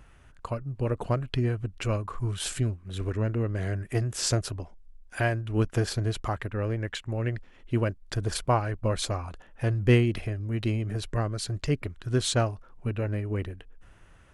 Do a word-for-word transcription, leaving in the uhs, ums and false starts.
Carton bought a quantity of a drug whose fumes would render a man insensible, and with this in his pocket early next morning he went to the spy Barsad, and bade him redeem his promise and take him to the cell where Darnay waited.